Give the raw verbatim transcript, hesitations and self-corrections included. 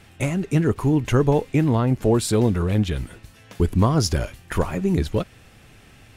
and intercooled turbo inline four-cylinder engine. With Mazda, driving is what